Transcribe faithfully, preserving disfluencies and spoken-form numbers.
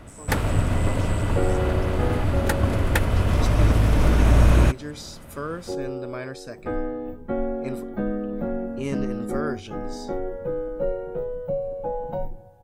Majors first and the minor second. In, in inversions.